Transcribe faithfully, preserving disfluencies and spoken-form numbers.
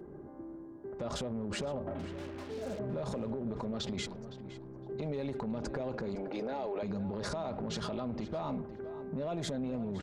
אתה עכשיו מאושר? לא יכול לגור בקומה שלישית. אם יהיה לי קומת קרקע עם גינה, אולי גם בריכה, כמו שחלמתי פעם, נראה לי שאני אהיה מאושר.